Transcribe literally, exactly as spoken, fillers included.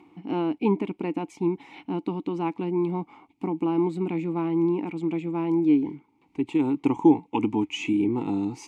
interpretacím tohoto základního problému zmražování a rozmražování dějin. Teď trochu odbočím.